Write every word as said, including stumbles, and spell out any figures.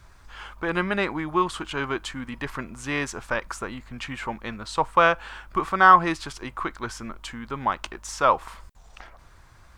But in a minute we will switch over to the different Zeers effects that you can choose from in the software, but for now here's just a quick listen to the mic itself.